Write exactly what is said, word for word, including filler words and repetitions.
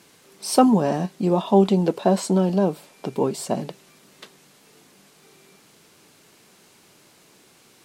"Somewhere you are holding the person I love," the boy said.